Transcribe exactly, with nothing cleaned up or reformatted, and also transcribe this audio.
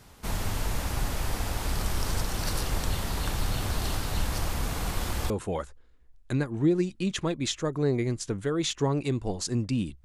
So forth, and that really each might be struggling against a very strong impulse indeed